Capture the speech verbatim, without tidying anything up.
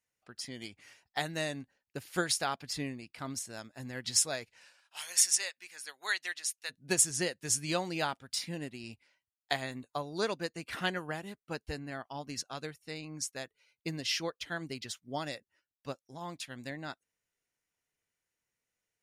opportunity. And then the first opportunity comes to them and they're just like, oh, this is it, because they're worried. They're just that this is it. This is the only opportunity. And a little bit, they kind of read it, but then there are all these other things that in the short term, they just want it. But long term, they're not